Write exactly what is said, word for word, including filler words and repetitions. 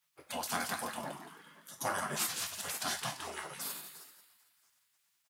とされたこと、これはですね、伝えたと思います。